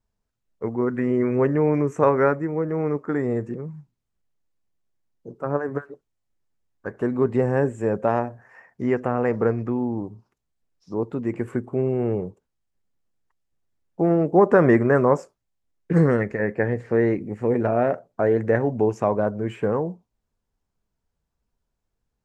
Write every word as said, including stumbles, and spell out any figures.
O gordinho, um olho no salgado e um olho no cliente, viu? Eu tava lembrando. Aquele gordinho é resenha, tá? E eu tava lembrando do, do outro dia que eu fui com, com, com outro amigo, né? Nosso, que, a- que a gente foi, foi lá, aí ele derrubou o salgado no chão.